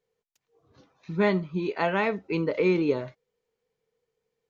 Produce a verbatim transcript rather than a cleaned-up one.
When he arrived in the area.